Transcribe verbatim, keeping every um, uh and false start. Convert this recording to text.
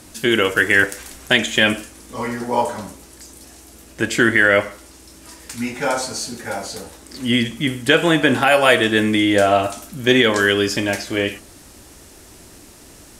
food over here. Thanks, Jim. Oh, you're welcome. The true hero. Mi casa, su casa. You, you've definitely been highlighted in the uh, video we're releasing next week.